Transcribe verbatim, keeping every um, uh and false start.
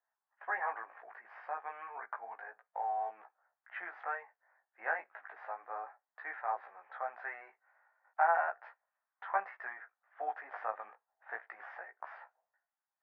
three hundred forty-seven recorded on Tuesday, the eighth of December, two thousand twenty, at twenty-two forty-seven fifty-six.